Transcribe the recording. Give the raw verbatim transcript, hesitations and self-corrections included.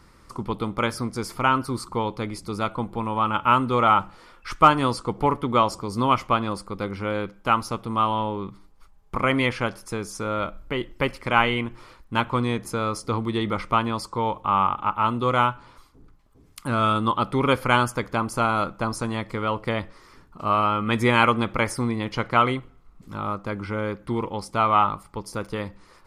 potom presun cez Francúzsko, takisto zakomponovaná Andora, Španielsko, Portugalsko, znova Španielsko, takže tam sa to malo premiešať cez päť krajín, nakoniec z toho bude iba Španielsko a, a Andora. No a Tour de France, tak tam sa, tam sa nejaké veľké uh, medzinárodné presuny nečakali, uh, takže Tour ostáva v podstate